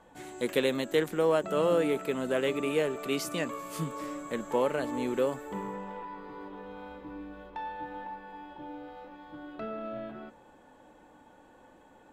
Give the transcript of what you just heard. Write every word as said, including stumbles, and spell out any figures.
El que le mete el flow a todo y el que nos da alegría, el Cristian, el Porras, mi bro.